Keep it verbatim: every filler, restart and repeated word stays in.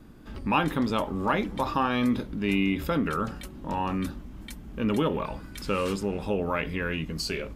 Mine comes out right behind the fender on in the wheel well. So there's a little hole right here, you can see it.